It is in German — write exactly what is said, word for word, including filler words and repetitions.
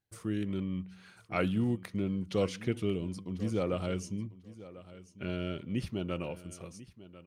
Free, 'nen Ayuk, 'nen George Kittle und s und wie sie alle heißen, äh, nicht mehr in deiner Offense hast.